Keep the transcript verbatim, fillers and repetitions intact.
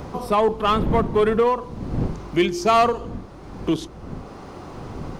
South Transport Corridor will serve to